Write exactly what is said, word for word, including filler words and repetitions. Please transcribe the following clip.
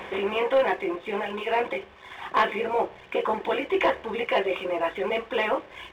seguimiento en atención al migrante. Afirmó que con políticas públicas de generación de empleos